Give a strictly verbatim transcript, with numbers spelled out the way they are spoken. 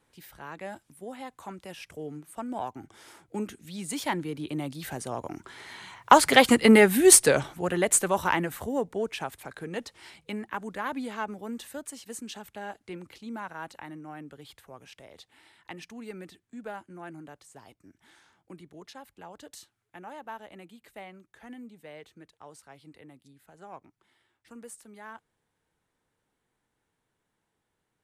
Die Frage, woher kommt der Strom von morgen und wie sichern wir die Energieversorgung? Ausgerechnet in der Wüste wurde letzte Woche eine frohe Botschaft verkündet. In Abu Dhabi haben rund vierzig Wissenschaftler dem Klimarat einen neuen Bericht vorgestellt. Eine Studie mit über neunhundert Seiten. Und die Botschaft lautet, erneuerbare Energiequellen können die Welt mit ausreichend Energie versorgen. Schon bis zum Jahr